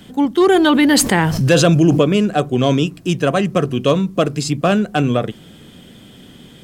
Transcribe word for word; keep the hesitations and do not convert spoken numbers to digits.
Cultura en el benestar. Desenvolupament econòmic i treball per tothom participant en la riquesa.